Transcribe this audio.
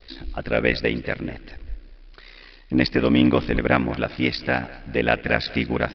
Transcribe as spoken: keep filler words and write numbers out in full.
a través de Internet. En este domingo celebramos la fiesta de la Transfiguración.